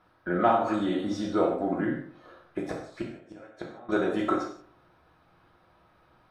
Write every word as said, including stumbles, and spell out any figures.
Le marbrier Isidore Boulu est inspiré directement de la vie quotidienne.